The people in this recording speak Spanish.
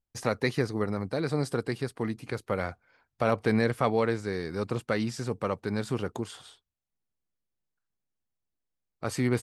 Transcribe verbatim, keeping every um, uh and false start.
estrategias gubernamentales, son estrategias políticas para, para obtener favores de, de otros países o para obtener sus recursos. Así vive